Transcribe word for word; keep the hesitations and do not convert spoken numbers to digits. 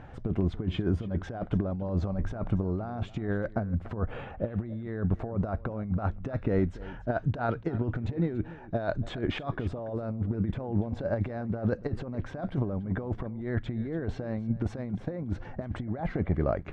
hospitals, which is unacceptable and was unacceptable last year and for every year before that going back decades, uh, that it will continue uh, to shock us all, and we'll be told once again that it's unacceptable, and we go from year to year saying the same things, empty rhetoric if you like.